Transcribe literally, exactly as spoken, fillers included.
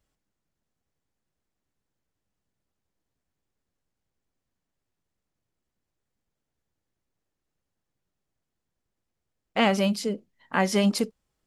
É, a gente, a gente